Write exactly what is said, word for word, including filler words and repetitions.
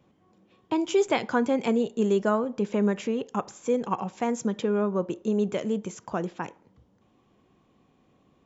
Entries that contain any illegal, defamatory, obscene or offence material will be immediately disqualified.